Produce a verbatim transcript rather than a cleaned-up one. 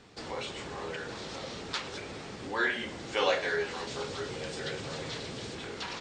questions from earlier. Uh, where do you feel like there is room for improvement, if there is room to